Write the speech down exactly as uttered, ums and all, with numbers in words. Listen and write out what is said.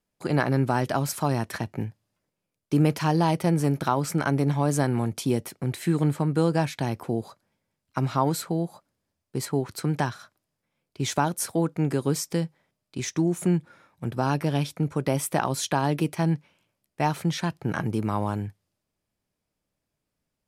in einen Wald aus Feuertreppen. Die Metallleitern sind draußen an den Häusern montiert und führen vom Bürgersteig hoch, am Haus hoch bis hoch zum Dach. Die schwarz-roten Gerüste, die Stufen und waagerechten Podeste aus Stahlgittern werfen Schatten an die Mauern.